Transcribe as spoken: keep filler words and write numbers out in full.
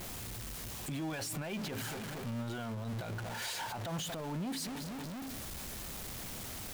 ю эс Native, назовем его так, о том, что у них